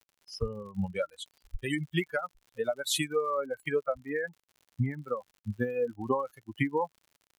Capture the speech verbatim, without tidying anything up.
mundiales. Ello implica el haber sido elegido también miembro del Buró Ejecutivo